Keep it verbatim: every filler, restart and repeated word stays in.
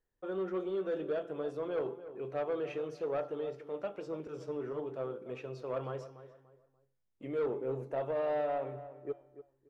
vendo um joguinho da Liberta, mas, ô, meu, eu tava mexendo no celular também, tipo, não tava prestando muita atenção no jogo, eu tava mexendo no celular mais. E, meu, eu tava... Eu,